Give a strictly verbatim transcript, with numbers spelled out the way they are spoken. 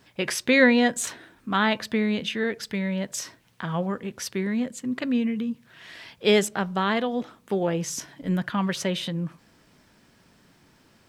experience, my experience, your experience, our experience in community, is a vital voice in the conversation